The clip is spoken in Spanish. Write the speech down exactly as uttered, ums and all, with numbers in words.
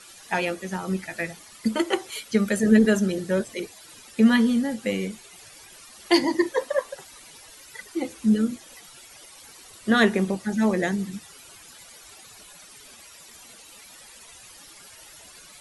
había empezado mi carrera. Yo empecé en el dos mil doce. Imagínate. No, no, el tiempo pasa volando.